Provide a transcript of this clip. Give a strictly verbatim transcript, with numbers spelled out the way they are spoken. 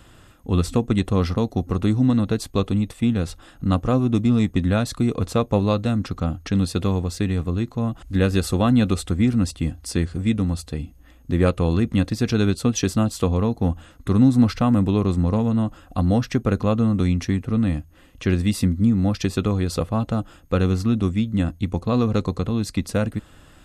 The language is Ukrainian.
У листопаді того ж року протоігумен отець Платоніт Філяс направив до Білої Підляської отця Павла Демчука, чину святого Василія Великого, для з'ясування достовірності цих відомостей. дев'ятого липня тисяча дев'ятсот шістнадцятого року труну з мощами було розмуровано, а мощі перекладено до іншої труни. Через вісім днів мощі святого Єсафата перевезли до Відня і поклали в греко-католицькій церкві